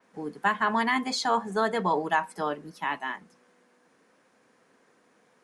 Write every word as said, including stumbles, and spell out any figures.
بود و همانند شاهزاده با او رفتار میکردند.